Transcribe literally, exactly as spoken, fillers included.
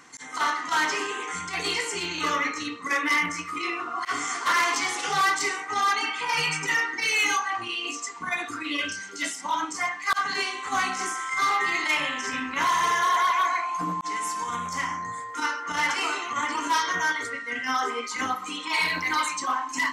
Fuck buddy, don't need a C D or a deep romantic view. I just want to fornicate, don't feel the need to procreate. Just want a coupling coitus ovulating I just want a fuck buddy, body, not the knowledge with the knowledge of the end.